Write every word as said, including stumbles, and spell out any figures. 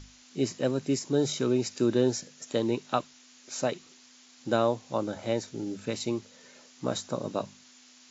It's advertisement showing students standing upside down on a hands when refreshing, much talked about.